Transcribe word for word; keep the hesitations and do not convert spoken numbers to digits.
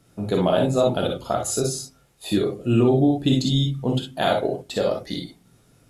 gemeinsam eine Praxis für Logopädie und Ergotherapie.